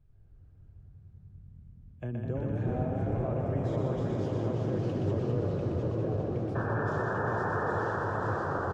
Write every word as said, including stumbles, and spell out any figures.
and don't have a lot of resources to help their kids.